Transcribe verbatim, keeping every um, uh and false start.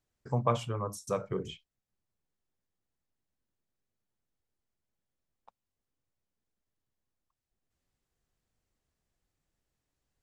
compartilhou no WhatsApp hoje?